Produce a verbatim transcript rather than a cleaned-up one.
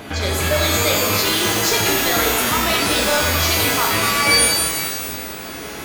Philly steak and cheese, chicken Phillies, homemade meatloaf, chicken pot pie.